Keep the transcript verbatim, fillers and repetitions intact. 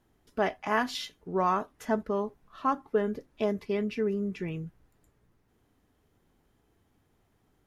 by Ash Ra Tempel, Hawkwind and Tangerine Dream.